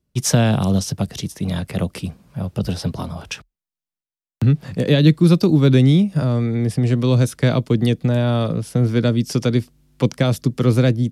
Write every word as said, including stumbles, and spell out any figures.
ale zase pak říct i nějaké roky, jo, protože jsem plánovač. Já děkuji za to uvedení. Myslím, že bylo hezké a podnětné a jsem zvědavý, co tady v podcastu prozradíte